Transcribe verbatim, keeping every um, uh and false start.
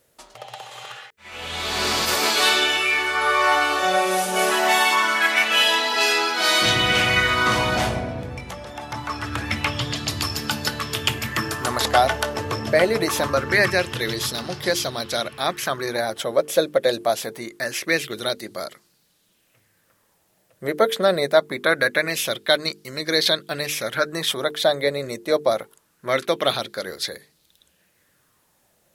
નમસ્કાર. પહેલી ડિસેમ્બર બે હજાર ત્રેવીસના મુખ્ય સમાચાર આપ સાંભળી રહ્યા છો વત્સલ પટેલ પાસેથી એસબીએસ ગુજરાતી પર. વિપક્ષના નેતા પીટર ડટને સરકારની ઇમિગ્રેશન અને સરહદની સુરક્ષા અંગેની નીતિઓ પર વળતો પ્રહાર કર્યો છે.